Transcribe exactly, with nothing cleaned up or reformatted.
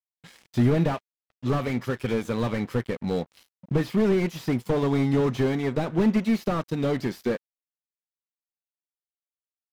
So you end up loving cricketers and loving cricket more. But it's really interesting following your journey of that. When did you start to notice that